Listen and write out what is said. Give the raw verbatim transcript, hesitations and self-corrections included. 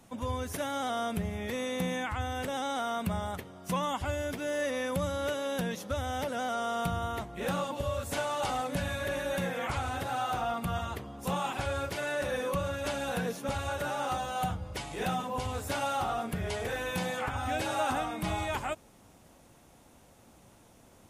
ابو سامي علامه صاحبي وش بلا يا ابو سامي علامه صاحبي وش بلا يا ابو سامي علامه